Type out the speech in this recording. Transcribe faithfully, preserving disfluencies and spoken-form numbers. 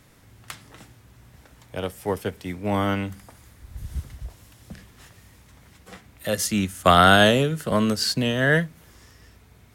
Got a four fifty-one. S E five on the snare.